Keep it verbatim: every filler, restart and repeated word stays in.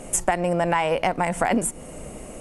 spending the night at my friend's